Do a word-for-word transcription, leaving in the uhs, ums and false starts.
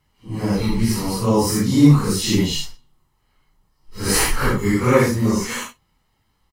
Yeah, I think this was all the game has changed. Как бы игра изменилась.